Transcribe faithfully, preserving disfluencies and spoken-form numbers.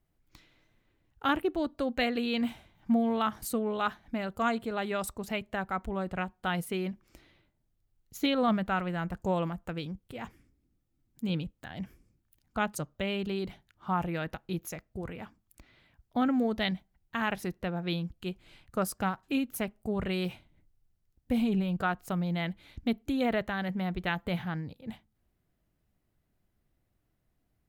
Arki puuttuu peliin, mulla, sulla, meillä kaikilla joskus heittää kapuloita rattaisiin. Silloin me tarvitaan tätä kolmatta vinkkiä. Nimittäin, katso peiliin, harjoita itsekuria. On muuten ärsyttävä vinkki, koska itsekuri, peiliin katsominen, me tiedetään, että meidän pitää tehdä niin.